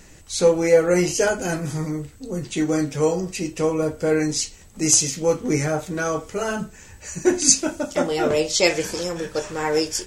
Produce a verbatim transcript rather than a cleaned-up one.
So we arranged that, and when she went home, she told her parents, this is what we have now planned. So and we arranged everything, and we got married